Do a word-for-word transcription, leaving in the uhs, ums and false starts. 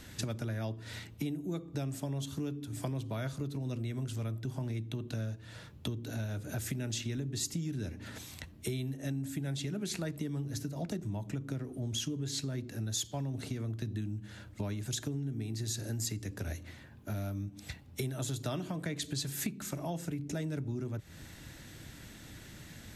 wat hulle help, en ook dan van ons groot, van ons baie groter ondernemings wat dan toegang het tot 'n tot 'n finansiële bestuurder. En in finansiële besluitneming is dit altyd makliker om so besluit in 'n spanomgewing te doen waar jy verskillende mense se insette kry. Um, en as ons dan gaan kyk spesifiek, veral vir die kleiner boere wat